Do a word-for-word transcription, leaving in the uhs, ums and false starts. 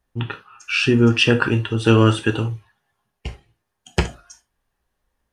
She will check into the hospital.